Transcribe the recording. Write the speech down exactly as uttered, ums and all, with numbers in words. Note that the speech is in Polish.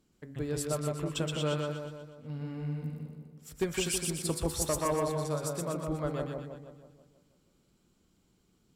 jakby jest dla mnie kluczem, że mm, w tym wszystkim, co powstawało związane z tym albumem,